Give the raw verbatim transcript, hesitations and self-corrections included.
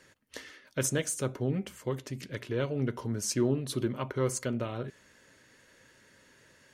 Als nächster Punkt folgt die Erklärung der Kommission zu dem Abhörskandal.